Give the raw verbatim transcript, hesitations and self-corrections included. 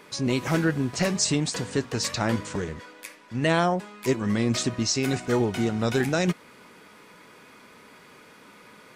eight hundred ten seems to fit this time frame. Now, it remains to be seen if there will be another nine